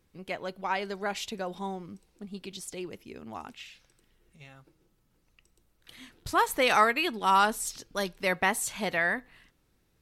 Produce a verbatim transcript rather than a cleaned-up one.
and get, like, why the rush to go home when he could just stay with you and watch? Yeah. Plus, they already lost, like, their best hitter.